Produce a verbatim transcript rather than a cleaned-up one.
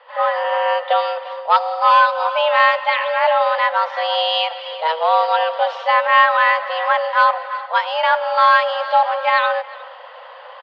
أنتم والله بما تعملون بصير له ملك السماوات والأرض وإلى الله ترجع